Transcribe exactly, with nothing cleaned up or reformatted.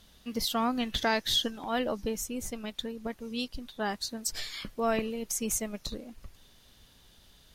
The strong interaction all obey C-symmetry, but weak interactions violate C-symmetry.